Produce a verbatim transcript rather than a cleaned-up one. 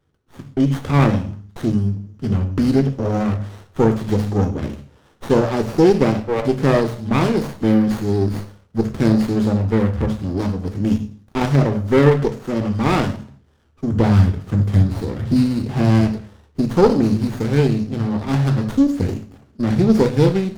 each time to, you know, beat it or for it to just go away. So I say that because my experiences with cancers on a very personal level with me. I had a very good friend of mine who died from cancer. He had, he told me, he said, hey, you know, I have a toothache. Now, he was a heavy